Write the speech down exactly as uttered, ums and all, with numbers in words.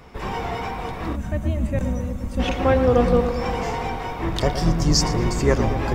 Заходи, Инферно, я тебя шпаню разок. Какие диски, Инферно?